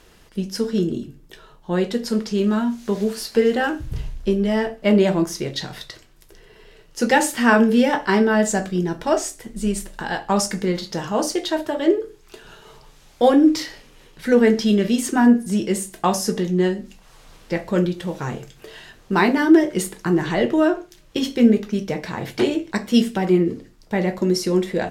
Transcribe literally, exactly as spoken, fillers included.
wie Zucchini. Heute zum Thema Berufsbilder in der Ernährungswirtschaft. Zu Gast haben wir einmal Sabrina Post. Sie ist ausgebildete Hauswirtschafterin, und Florentine Wiesmann. Sie ist Auszubildende der Konditorei. Mein Name ist Anne Halbur. Ich bin Mitglied der K f D, aktiv bei, den, bei der Kommission für